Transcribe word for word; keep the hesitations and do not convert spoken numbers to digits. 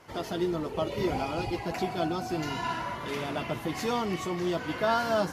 Está saliendo en los partidos, la verdad que estas chicas lo hacen eh, a la perfección, son muy aplicadas.